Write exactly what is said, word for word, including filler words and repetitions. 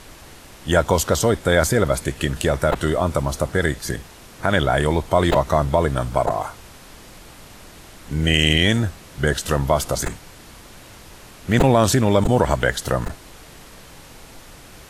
Ja koska soittaja selvästikin kieltäytyi antamasta periksi, hänellä ei ollut paljoakaan valinnanvaraa. Niin, Bäckström vastasi. Minulla on sinulle murha, Bäckström.